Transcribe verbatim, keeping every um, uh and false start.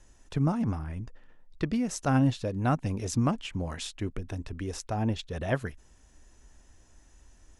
To my mind, to be astonished at nothing is much more stupid than to be astonished at everything.